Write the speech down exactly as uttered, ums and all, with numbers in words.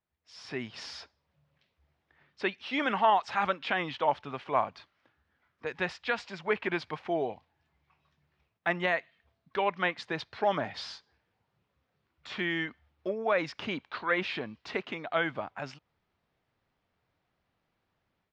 cease. So human hearts haven't changed after the flood. They're just as wicked as before. And yet God makes this promise to always keep creation ticking over as